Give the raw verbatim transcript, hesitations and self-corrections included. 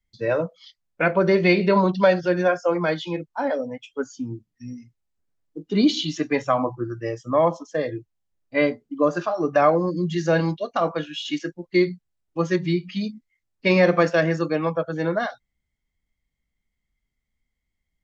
dela, pra poder ver e deu muito mais visualização e mais dinheiro pra ela, né? Tipo assim, é, é triste você pensar uma coisa dessa. Nossa, sério. É, igual você falou, dá um, um desânimo total com a justiça, porque você viu que quem era pra estar resolvendo não tá fazendo nada.